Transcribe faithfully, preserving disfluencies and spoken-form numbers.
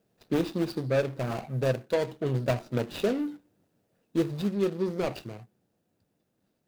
w pieśni Schuberta Der Tod und das Mädchen jest dziwnie dwuznaczna.